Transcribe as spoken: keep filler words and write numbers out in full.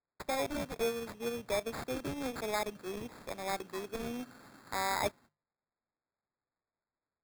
started, it was really devastating. There was a lot of grief and a lot of grieving. Uh, I